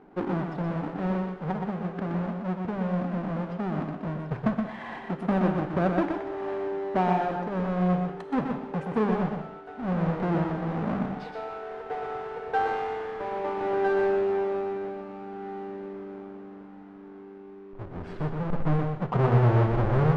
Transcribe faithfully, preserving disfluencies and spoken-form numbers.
It's never been perfect, but uh, I still uh, do love it very much.